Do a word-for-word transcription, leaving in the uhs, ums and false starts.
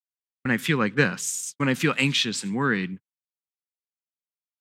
when I feel like this, when I feel anxious and worried.